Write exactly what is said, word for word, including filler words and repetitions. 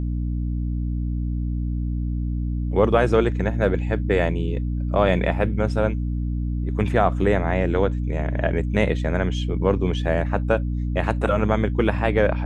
وبرضه عايز اقول لك ان احنا بنحب يعني، اه يعني احب مثلا يكون في عقليه معايا، اللي هو تت- يعني نتناقش. يعني انا مش برضه مش ه- يعني حتى يعني حتى لو انا بعمل كل حاجه